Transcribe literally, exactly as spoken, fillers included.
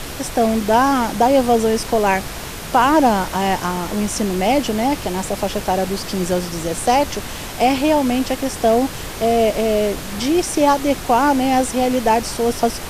A questão da, da evasão escolar para a, a, o ensino médio, né, que é nessa faixa etária dos quinze aos dezessete, é realmente a questão é, é, de se adequar, né, às realidades